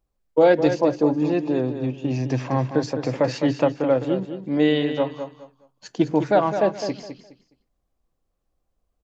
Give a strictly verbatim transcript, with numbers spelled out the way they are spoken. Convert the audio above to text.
Ouais, des fois, tu es obligé de- d'utiliser des fois un peu, ça te facilite un peu la vie. Mais genre, ce qu'il faut faire, en fait, c'est